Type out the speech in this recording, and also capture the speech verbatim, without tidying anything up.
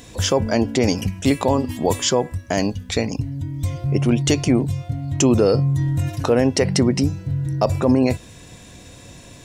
workshop and training. Click on workshop and training. It will take you to the current activity, upcoming activity,